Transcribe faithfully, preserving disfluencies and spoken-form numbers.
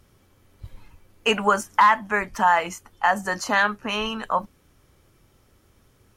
It was advertised as the champagne of